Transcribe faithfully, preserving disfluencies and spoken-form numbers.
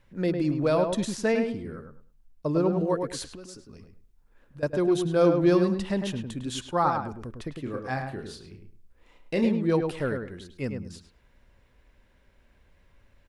may be well to say here, a little more explicitly, that there was no real intention to describe with particular accuracy any real characters in this